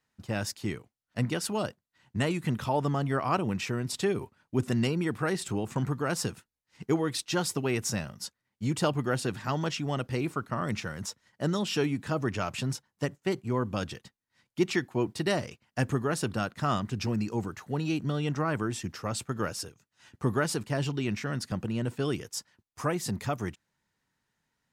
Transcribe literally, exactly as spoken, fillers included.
Q. And guess what? Now you can call them on your auto insurance too with the Name Your Price tool from Progressive. It works just the way it sounds. You tell Progressive how much you want to pay for car insurance, and they'll show you coverage options that fit your budget. Get your quote today at Progressive dot com to join the over twenty-eight million drivers who trust Progressive. Progressive Casualty Insurance Company and Affiliates. Price and coverage.